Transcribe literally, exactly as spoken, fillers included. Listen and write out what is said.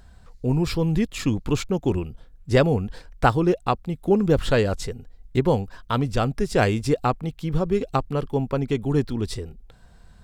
অনুসন্ধিৎসু প্রশ্ন করুন, যেমন, "তাহলে আপনি কোন ব্যবসায় আছেন?" এবং "আমি জানতে চাই যে, আপনি কীভাবে আপনার কোম্পানিকে গড়ে তুলেছেন।"